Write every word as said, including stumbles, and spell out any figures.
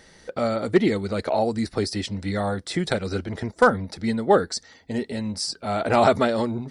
uh, a video with like all of these PlayStation V R two titles that have been confirmed to be in the works, and it, and uh, and I'll have my own